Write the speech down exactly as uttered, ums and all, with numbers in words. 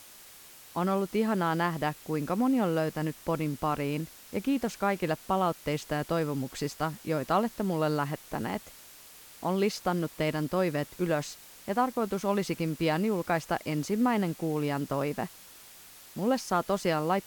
On ollut ihanaa nähdä, kuinka moni on löytänyt podin pariin, ja kiitos kaikille palautteista ja toivomuksista, joita olette mulle lähettäneet. On listannut teidän toiveet ylös, ja tarkoitus olisikin pian julkaista ensimmäinen kuulijan toive. Mulle saa tosiaan laittaa